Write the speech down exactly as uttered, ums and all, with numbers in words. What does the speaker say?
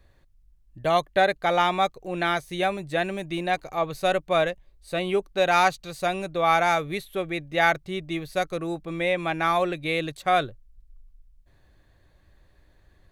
Doctor कलामक उनासीयम जन्मदिनक अवसर पर संयुक्त राष्ट्र सङ्घ द्वारा विश्व विद्यार्थी दिवसक रूपमे मनाओल गेल छल।